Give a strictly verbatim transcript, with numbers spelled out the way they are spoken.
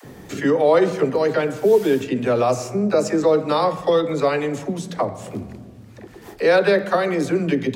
Für euch und euch ein Vorbild hinterlassen, dass ihr sollt nachfolgen seinen Fußtapfen. Er, der keine Sünde getan